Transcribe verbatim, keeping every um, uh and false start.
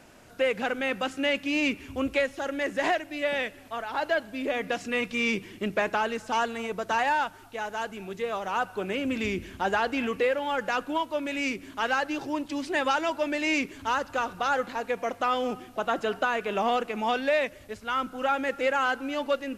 घर में बसने की, उनके सर में जहर भी है और आदत भी है डसने की। इन पैंतालीस साल ने ये बताया कि आजादी मुझे और आपको नहीं मिली, आजादी लुटेरों और डाकुओं को मिली, आजादी खून चूसने वालों को मिली। आज का अखबार उठा के पढ़ता हूं, पता चलता है कि लाहौर के मोहल्ले इस्लामपुरा में तेरह आदमियों को दिन